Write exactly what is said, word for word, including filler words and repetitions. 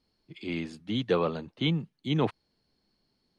Es di da Valentin ina